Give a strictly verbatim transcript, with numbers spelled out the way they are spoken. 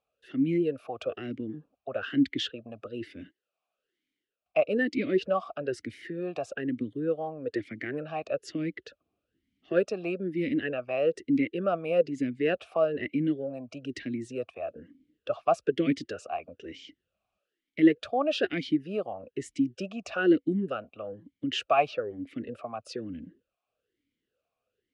Familienfotoalbum oder handgeschriebene Briefe. Erinnert ihr euch noch an das Gefühl, das eine Berührung mit der Vergangenheit erzeugt? Heute leben wir in einer Welt, in der immer mehr dieser wertvollen Erinnerungen digitalisiert werden. Doch was bedeutet das eigentlich? Elektronische Archivierung ist die digitale Umwandlung und Speicherung von Informationen.